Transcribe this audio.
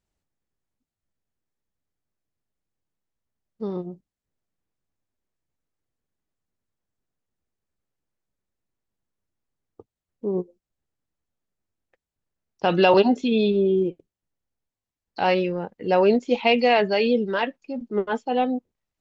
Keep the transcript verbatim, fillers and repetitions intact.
مم. مم. طب لو انتي ايوه، لو انتي حاجة زي المركب مثلا،